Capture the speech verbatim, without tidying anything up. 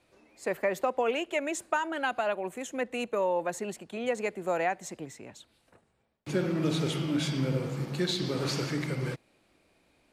Σε ευχαριστώ πολύ και εμείς πάμε να παρακολουθήσουμε τι είπε ο Βασίλης Κικίλιας για τη δωρεά της Εκκλησίας. Θέλουμε να σας πούμε σήμερα ότι και συμπαρασταθήκαμε